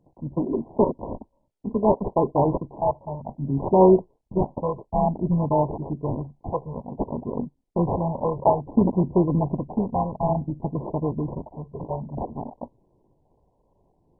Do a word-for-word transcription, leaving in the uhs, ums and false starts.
completely sick. This is also quite very for person that can be slowed, rejected, and even reversed if you don't cover it like surgery. Facing is a clinically proven method of treatment, and we published several research papers on this benefit.